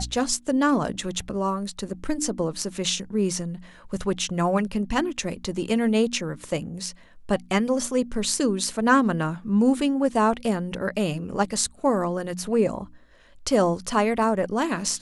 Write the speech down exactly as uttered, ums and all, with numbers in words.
just the knowledge which belongs to the principle of sufficient reason, with which no one can penetrate to the inner nature of things, but endlessly pursues phenomena, moving without end or aim, like a squirrel in its wheel, till, tired out at last,